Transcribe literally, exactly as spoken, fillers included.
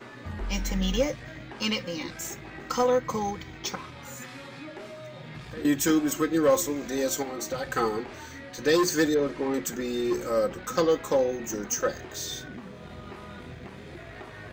Intermediate, and Advanced color code tracks. YouTube is Whitney Russell, D S horns dot com. Today's video is going to be uh, to color code your tracks.